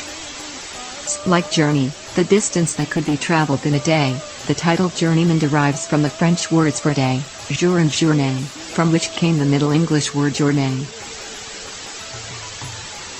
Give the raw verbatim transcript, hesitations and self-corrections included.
Like journey, the distance that could be traveled in a day, the title journeyman derives from the French words for day, jour and journée, from which came the Middle English word journée.